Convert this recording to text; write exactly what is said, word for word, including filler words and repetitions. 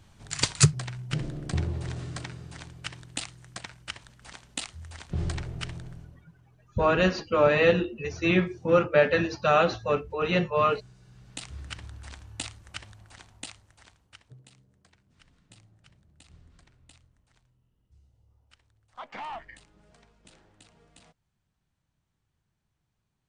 Forest Royal received four battle stars for Korean War. Attack!